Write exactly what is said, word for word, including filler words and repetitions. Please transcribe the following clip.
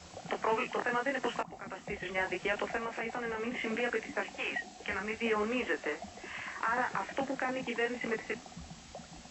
Το, πρόβλημα, το θέμα δεν είναι πώς θα αποκαταστήσεις μια αδικία, το θέμα θα ήταν να μην συμβεί από της αρχής και να μην διαιωνίζεται. Άρα αυτό που κάνει η κυβέρνηση με τις